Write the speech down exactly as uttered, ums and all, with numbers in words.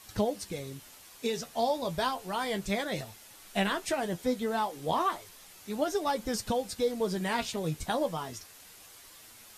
Colts game is all about Ryan Tannehill. And I'm trying to figure out why. It wasn't like this Colts game was a nationally televised